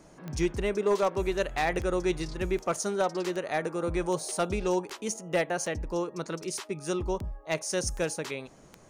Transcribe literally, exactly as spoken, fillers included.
जितने भी लोग आप लोग इधर ऐड करोगे, जितने भी पर्सन्स आप लोग इधर ऐड करोगे, वो सभी लोग इस डाटा सेट को मतलब इस पिक्सेल को एक्सेस कर सकेंगे।